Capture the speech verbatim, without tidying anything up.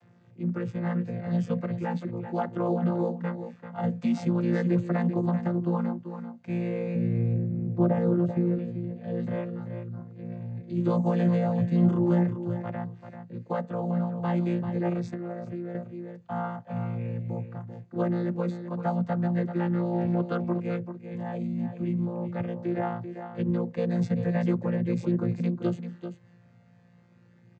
Impresionante en el Superclásico, cuatro a uno Boca, altísimo nivel de Franco Mastantuono, que por algo lo sigue el Real Madrid, y dos goles de Agustín Roberto para el cuatro a uno, baile de la reserva de River a eh, Boca. Bueno, después contamos también del plano motor porque, porque hay turismo carretera en Neuquén, en Centenario cuarenta y cinco inscriptos.